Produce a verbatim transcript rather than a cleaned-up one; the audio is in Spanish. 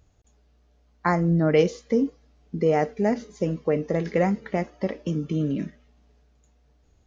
Al noreste de Atlas se encuentra el gran cráter Endymion.